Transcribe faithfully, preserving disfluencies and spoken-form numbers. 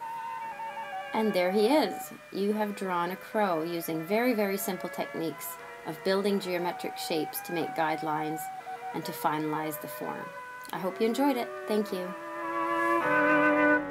And there he is. You have drawn a crow using very, very simple techniques of building geometric shapes to make guidelines and to finalize the form. I hope you enjoyed it. Thank you.